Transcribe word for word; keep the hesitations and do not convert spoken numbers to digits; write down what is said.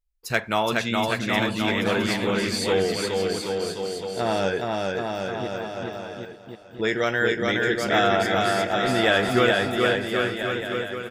technology, technology, technology, technology and what is soul, soul, soul, soul, soul. Uh, uh, uh, Blade Runner, Blade Runner, Matrix, uh, uh, in the, uh, yeah, yeah, yeah, yeah, yeah, yeah, yeah.